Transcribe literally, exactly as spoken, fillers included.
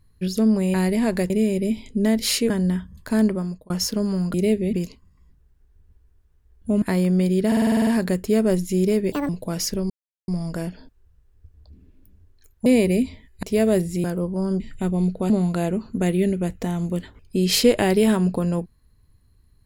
omwirare narishi baana kandi bamukwatsire omu ngaro ibiri. Omwe ayemereire ahagati y'abazaire be bamukwatsire omu ngaro. Ahagati y'abazaire bombi abamukwatsire omu ngaro bariyo nibatambura. Ishe ari aha mukono